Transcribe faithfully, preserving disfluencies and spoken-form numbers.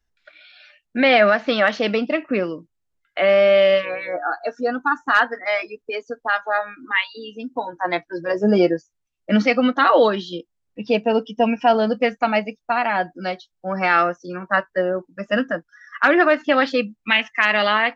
Meu, assim, eu achei bem tranquilo. É, eu fui ano passado, né, e o preço tava mais em conta, né, para os brasileiros. Eu não sei como tá hoje, porque pelo que estão me falando, o peso tá mais equiparado, né, tipo, um real, assim, não tá tão compensando tanto. A única coisa que eu achei mais cara lá